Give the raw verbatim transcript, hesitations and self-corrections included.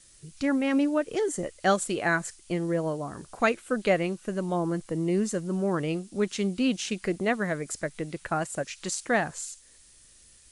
"Dear Mammy, what is it?" Elsie asked in real alarm, quite forgetting for the moment the news of the morning, which indeed she could never have expected to cause such distress.